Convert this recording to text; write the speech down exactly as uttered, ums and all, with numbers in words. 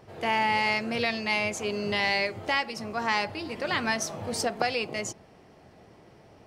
Meil on siin Tabis on kohe pildid olemas, kus saab valida